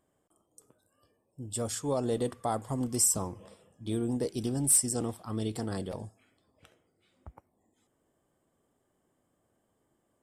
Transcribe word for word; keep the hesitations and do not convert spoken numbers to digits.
Joshua Ledet performed this song during the eleventh season of American Idol.